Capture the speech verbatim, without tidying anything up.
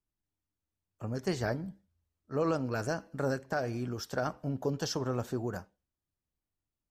El mateix any, Lola Anglada redactà i il·lustrà un conte sobre la figura.